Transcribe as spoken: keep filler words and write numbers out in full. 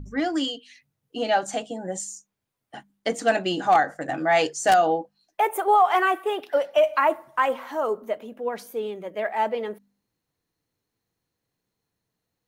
really, you know, taking this, it's going to be hard for them, right? So it's, well, and I think, it, I, I hope that people are seeing that they're ebbing and